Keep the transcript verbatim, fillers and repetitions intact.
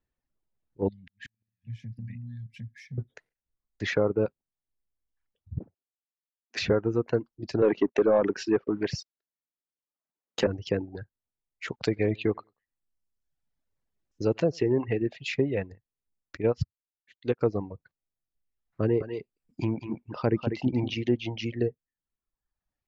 Oğlum Gerçekten ama yapacak bir şey yok. dışarıda dışarıda zaten bütün hareketleri ağırlıksız yapabilirsin. Kendi kendine. Çok da gerek yok. Zaten senin hedefin şey yani biraz kütle kazanmak. Hani in- in- hareketin inciyle cinciyle